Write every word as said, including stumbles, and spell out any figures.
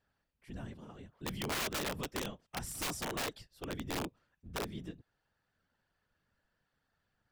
tu n'arriveras à rien. Les viewers d'ailleurs voté hein, à cinq cents likes sur la vidéo. David